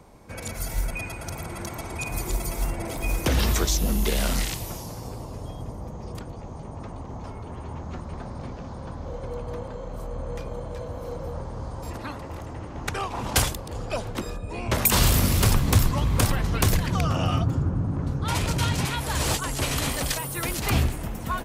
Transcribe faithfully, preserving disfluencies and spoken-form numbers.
First one down.